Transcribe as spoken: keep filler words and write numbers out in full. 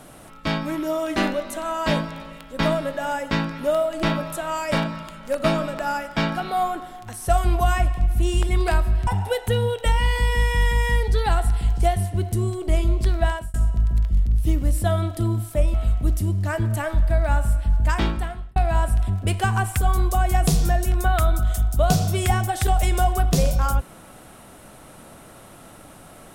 We know you were tired, you're gonna die. Know you were tired, you're gonna die. Come on, a son boy, feeling rough, but we're too dangerous. Yes, we're too dangerous. Feel we sound too faint, we too cantankerous, cantankerous. Because a son boy a smelly mom, but we are gonna show him how we play out.